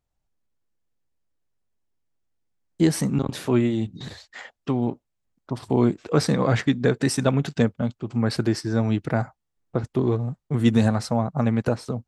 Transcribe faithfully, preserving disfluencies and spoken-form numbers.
E assim, não te foi. Tu, tu foi. Assim, eu acho que deve ter sido há muito tempo, né? Que tu tomou essa decisão aí pra, pra tua vida em relação à alimentação.